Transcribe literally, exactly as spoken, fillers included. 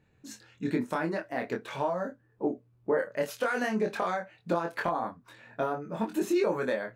You can find them at guitar, oh, where? At starland guitar dot com. Um, hope to see you over there.